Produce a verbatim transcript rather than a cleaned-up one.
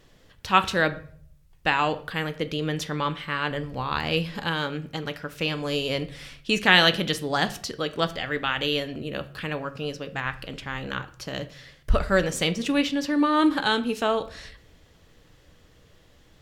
talk to her about kind of like the demons her mom had and why, um, and like her family. And he's kind of like had just left, like left everybody and, you know, kind of working his way back and trying not to put her in the same situation as her mom, um, he felt.